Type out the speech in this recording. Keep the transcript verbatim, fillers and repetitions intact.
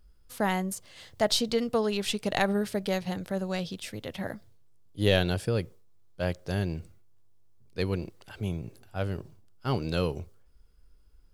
friends that she didn't believe she could ever forgive him for the way he treated her. Yeah, and I feel like back then they wouldn't, I mean, I haven't, I don't know